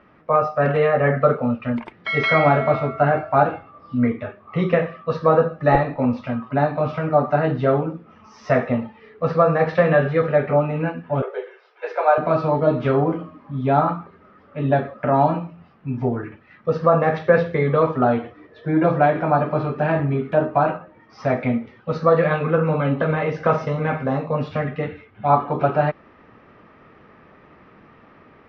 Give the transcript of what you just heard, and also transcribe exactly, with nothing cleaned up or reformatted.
पास पहले है Rydberg constant, इसका हमारे पास होता है पर मीटर, ठीक है। उसके बाद प्लैंक कांस्टेंट, प्लैंक कांस्टेंट का होता है जूल सेकंड। उसके बाद नेक्स्ट है energy of electron in orbit, इसका हमारे पास होगा जूल या इलेक्ट्रॉन वोल्ट। उसके बाद नेक्स्ट है speed of light, speed of light का हमारे पास होता है मीटर पर सेकंड। उसके बाद जो एंगुलर मोमेंटम है इसका सेम है प्लैंक कांस्टेंट के, आपको पता है